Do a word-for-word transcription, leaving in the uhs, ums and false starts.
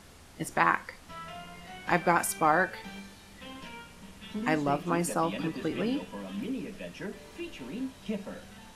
is back. I've got Spark. I love myself completely. For a mini adventure featuring Kipper.